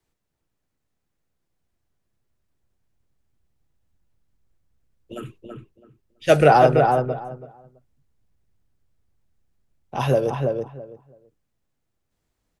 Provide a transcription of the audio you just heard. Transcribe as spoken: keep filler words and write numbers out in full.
شبرق على مكتب. احلى بيت.